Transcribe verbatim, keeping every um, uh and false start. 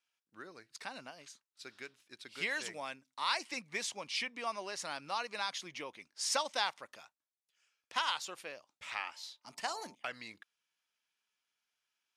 Really? It's kind of nice. It's a good It's a good Here's thing. one. I think this one should be on the list, and I'm not even actually joking. South Africa. Pass or fail? Pass. I'm telling you. I mean,